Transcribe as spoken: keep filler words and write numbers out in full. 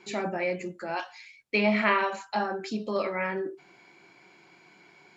Surabaya juga. They have um, people around